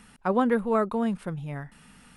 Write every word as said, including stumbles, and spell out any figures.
I wonder who are going from here.